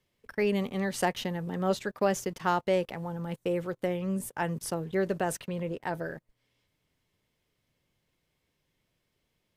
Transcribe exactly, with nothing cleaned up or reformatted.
create an intersection of my most requested topic and one of my favorite things. And so you're the best community ever.